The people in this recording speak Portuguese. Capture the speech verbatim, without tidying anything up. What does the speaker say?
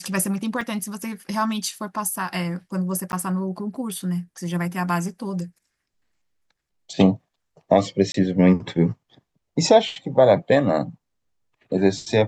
que vai ser muito importante se você realmente for passar, é, quando você passar no concurso, né? Você já vai ter a base toda. Sim. Nossa, preciso muito. E você acha que vale a pena exercer